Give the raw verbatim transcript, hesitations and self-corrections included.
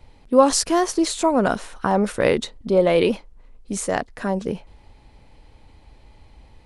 "You are scarcely strong enough, I am afraid, dear lady," he said kindly.